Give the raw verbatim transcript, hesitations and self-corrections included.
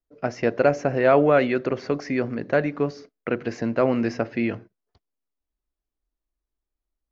hacia trazas de agua y otros óxidos metálicos, representaba un desafío.